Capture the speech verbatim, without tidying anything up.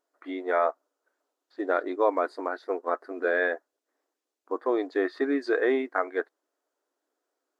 B냐, C냐 이거 말씀하시는 것 같은데 보통 이제 시리즈 A 단계